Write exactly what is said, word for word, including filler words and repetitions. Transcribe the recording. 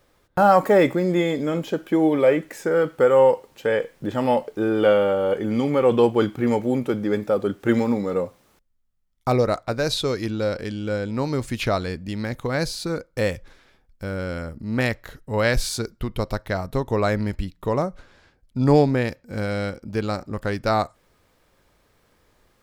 Ah, ok, quindi non c'è più la X, però c'è, diciamo, il, il numero dopo il primo punto è diventato il primo numero. Allora, adesso il, il, il nome ufficiale di macOS è eh, macOS tutto attaccato con la M piccola, nome eh, della località